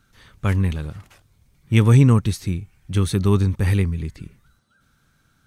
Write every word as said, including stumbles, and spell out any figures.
پڑھنے لگا۔ یہ وہی نوٹس تھی جو اسے دو دن پہلے ملی تھی۔